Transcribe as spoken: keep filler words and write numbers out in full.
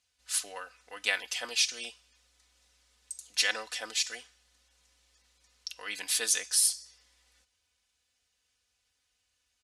for organic chemistry, general chemistry, or even physics,